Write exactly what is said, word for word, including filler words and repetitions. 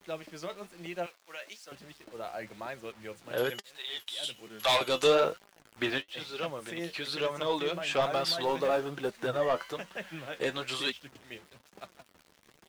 glaube ich, wir sollten uns in jeder, oder ich sollte mich, oder allgemein sollten wir uns mal evet, ilk dalgada bin üç yüz lira mı? bin iki yüz lira mı ne oluyor? Şu an ben Slow Drive'ın biletlerine baktım. En ucuzu